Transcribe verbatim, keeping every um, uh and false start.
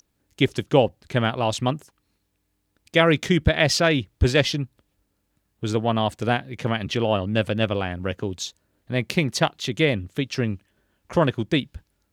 Gift of God, came out last month. Gary Cooper S A, Possession, was the one after that. It came out in July on Never Neverland Records. And then King Touch again, featuring Chronicle Deep,